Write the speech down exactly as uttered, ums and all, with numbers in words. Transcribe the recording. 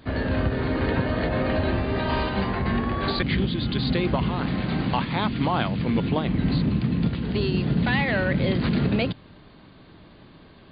Chooses to stay behind, a half mile from the flames. The fire is making